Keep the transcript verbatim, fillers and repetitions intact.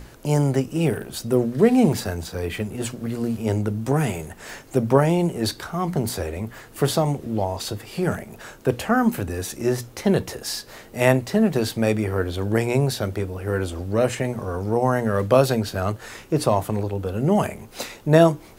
in the ears. The ringing sensation is really in the brain. The brain is compensating for some loss of hearing. The term for this is tinnitus, and tinnitus may be heard as a ringing. Some people hear it as a rushing or a roaring or a buzzing sound. It's often a little bit annoying. Now,